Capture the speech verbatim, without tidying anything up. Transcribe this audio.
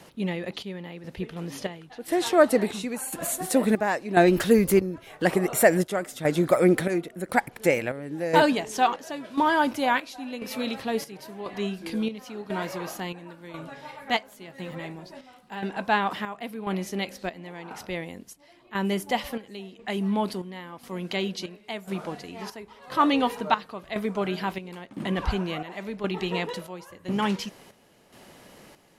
you know, a Q and A with the people on the stage. Well, tell us your idea, because she was talking about, you know, including, like, instead of the drugs trade, you've got to include the crack dealer and the... Oh, yes. Yeah. So, so my idea actually links really closely to what the community organiser was saying in the room, Betsy, I think her name was, um, about how everyone is an expert in their own experience. And there's definitely a model now for engaging everybody. So coming off the back of everybody having an, an opinion and everybody being able to voice it, the ninety